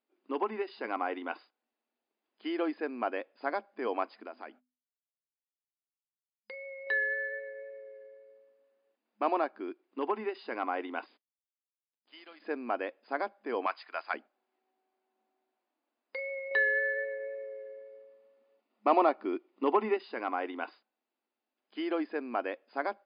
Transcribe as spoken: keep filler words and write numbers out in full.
上り列車が参ります。黄色い線まで下がってお待ちください。まもなく上り列車が参ります。黄色い線まで下がってお待ちください。まもなく上り列車が参ります。黄色い線まで下がって